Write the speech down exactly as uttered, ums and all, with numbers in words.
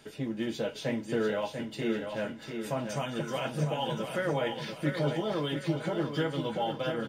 If he would use that same theory off the tee and have fun trying to drive the ball in the fairway, because literally if he could have driven the ball better,